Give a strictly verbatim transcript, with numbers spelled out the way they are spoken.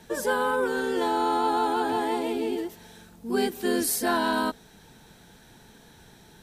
Are alive with the sound.